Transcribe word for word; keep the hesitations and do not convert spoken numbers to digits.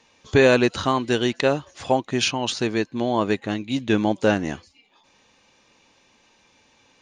Stoppé à l'étreinte d'Erica, Frank échange ses vêtements avec un guide de montagne.